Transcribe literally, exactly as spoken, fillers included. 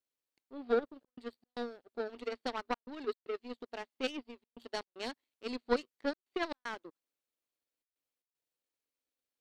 Um voo com, condição, com direção a Guarulhos, previsto para seis e vinte da manhã, ele foi cancelado.